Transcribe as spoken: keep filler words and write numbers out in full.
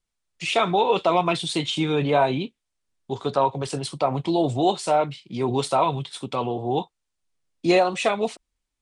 Me chamou, eu tava mais suscetível de aí, porque eu tava começando a escutar muito louvor, sabe? E eu gostava muito de escutar louvor. E aí ela me chamou,